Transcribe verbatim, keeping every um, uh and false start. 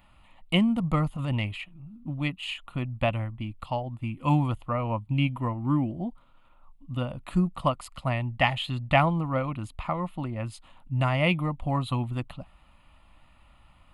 In The Birth of a Nation, which could better be called The Overthrow of Negro Rule, the Ku Klux Klan dashes down the road as powerfully as Niagara pours over the cliff.